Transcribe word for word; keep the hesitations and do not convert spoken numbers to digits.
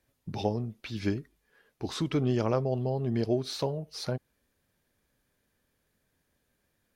Braun-Pivet, pour soutenir l'amendement numéro cent cinquante.